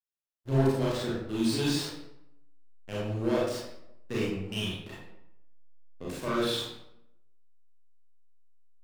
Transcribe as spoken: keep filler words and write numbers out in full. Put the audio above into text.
Northwestern loses and what they need. But first,